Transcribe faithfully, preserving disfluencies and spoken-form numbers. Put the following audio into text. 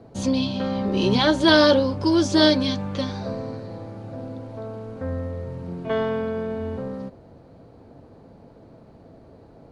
Возьми меня за руку занята.